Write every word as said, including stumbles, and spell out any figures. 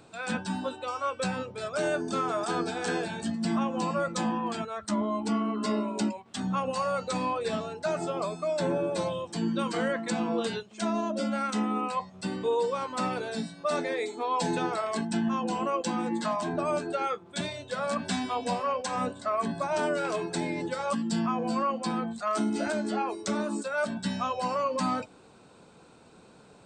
What's gonna bend, believe me? I wanna go in a common room. I wanna go yelling, that's so cool. The miracle is in trouble now. Who am I this fucking hometown? I wanna watch how don't I feed you. I wanna watch how far I'll feed you. I wanna watch how intense, how gossip. I wanna watch